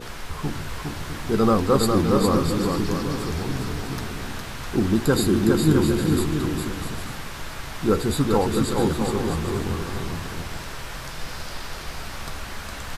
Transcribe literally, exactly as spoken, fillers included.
Medan andra stunder var olika studier gör att resultatet avgör.